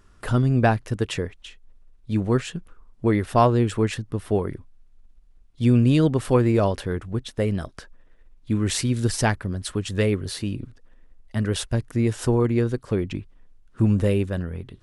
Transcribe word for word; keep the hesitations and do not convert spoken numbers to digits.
coming back to the church. You worship where your fathers worshipped before you. You kneel before the altar at which they knelt. You receive the sacraments which they received, and respect the authority of the clergy whom they venerated.